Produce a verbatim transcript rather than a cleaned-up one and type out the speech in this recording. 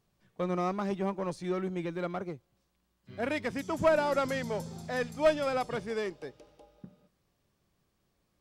cuando nada más ellos han conocido a Luis Miguel de la Margue? Enrique, si tú fueras ahora mismo el dueño de la Presidente,